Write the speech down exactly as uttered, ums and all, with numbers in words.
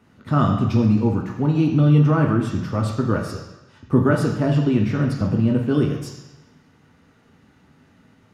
Come to join the over twenty-eight million drivers who trust Progressive. Progressive Casualty Insurance Company and Affiliates.